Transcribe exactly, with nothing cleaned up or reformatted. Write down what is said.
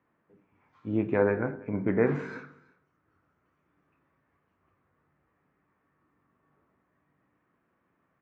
ये क्या रहेगा, इम्पीडेंस